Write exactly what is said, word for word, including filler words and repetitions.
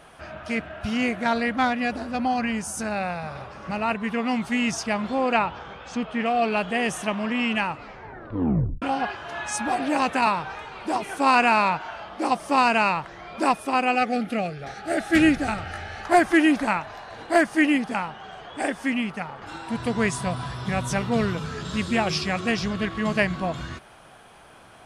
Che piega le mani ad Adamonis, ma l'arbitro non fischia ancora su Tirol a destra Molina. No, sbagliata da Fara, da Fara, da Fara la controlla. È finita, è finita, è finita, è finita. Tutto questo grazie al gol di Biasci al decimo del primo tempo.